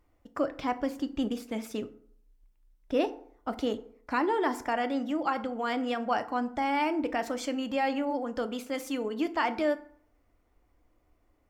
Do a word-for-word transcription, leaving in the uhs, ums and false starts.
ikut capacity business you. Okay? Okay. Kalaulah sekarang ni you are the one yang buat content dekat social media you untuk business you. You tak ada